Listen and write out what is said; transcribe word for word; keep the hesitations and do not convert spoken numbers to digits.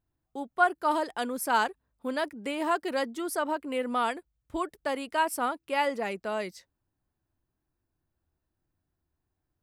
ऊपर कहल अनुसार हुनक देहक रज्जुसभक निर्माण फुट तरीकासँ कयल जाइत अछि।